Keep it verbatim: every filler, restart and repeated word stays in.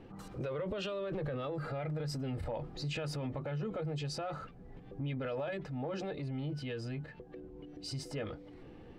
Добро пожаловать на канал Hardrested Info. Сейчас я вам покажу, как на часах Mibra Lite можно изменить язык системы.